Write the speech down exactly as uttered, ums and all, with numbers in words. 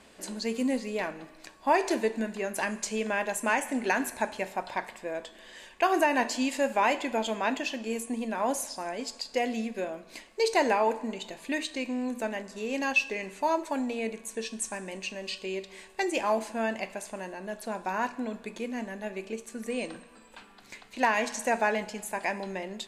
Zum Regenerieren. Heute widmen wir uns einem Thema, das meist in Glanzpapier verpackt wird, doch in seiner Tiefe weit über romantische Gesten hinausreicht, der Liebe. Nicht der lauten, nicht der flüchtigen, sondern jener stillen Form von Nähe, die zwischen zwei Menschen entsteht, wenn sie aufhören, etwas voneinander zu erwarten und beginnen, einander wirklich zu sehen. Vielleicht ist der Valentinstag ein Moment,